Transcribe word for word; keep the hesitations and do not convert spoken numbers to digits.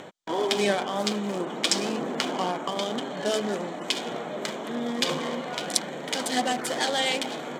We are on the move. We are on the move. Mm-hmm. About to head back to L A.